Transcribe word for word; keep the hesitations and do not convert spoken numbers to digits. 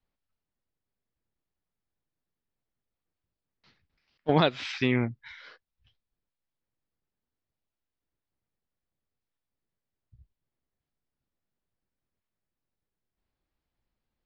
Como assim, mano?